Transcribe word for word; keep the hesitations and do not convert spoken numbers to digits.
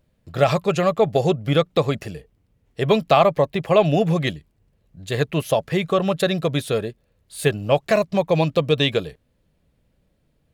ଗ୍ରାହକ ଜଣକ ବହୁତ ବିରକ୍ତ ହୋଇଥିଲେ ଏବଂ ତା'ର ପ୍ରତିଫଳ ମୁଁ ଭୋଗିଲି, ଯେହେତୁ ସଫେଇ କର୍ମଚାରୀଙ୍କ ବିଷୟରେ ସେ ନକାରାତ୍ମକ ମନ୍ତବ୍ୟ ଦେଇଗଲେ।